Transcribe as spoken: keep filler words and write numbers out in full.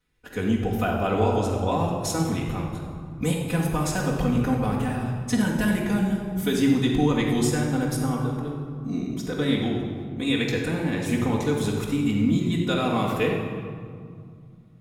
Reconnu pour faire valoir vos avoirs sans vous les prendre. Mais quand vous pensez à votre premier compte bancaire, tu sais, dans le temps à l'école, là, vous faisiez vos dépôts avec vos cents dans la petite enveloppe. Là. Mmh, c'était bien beau. Mais avec le temps, ce compte-là vous a coûté des milliers de dollars en frais.